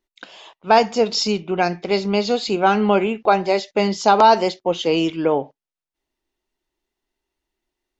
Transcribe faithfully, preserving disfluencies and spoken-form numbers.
Va exercir durant tres mesos i va morir quan ja es pensava a desposseir-lo.